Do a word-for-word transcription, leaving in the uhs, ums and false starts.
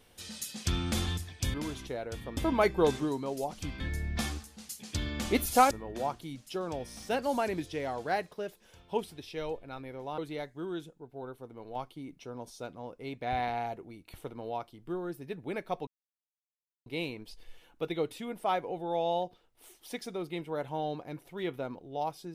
Brewers Chatter from the Microbrew Milwaukee. It's time for the Milwaukee Journal Sentinel. My name is J R Radcliffe, host of the show, and on the other line, Rosiak Brewers reporter for the Milwaukee Journal Sentinel. A bad week for the Milwaukee Brewers. They did win a couple games, but they go two and five overall. Six of those games were at home, and three of them losses.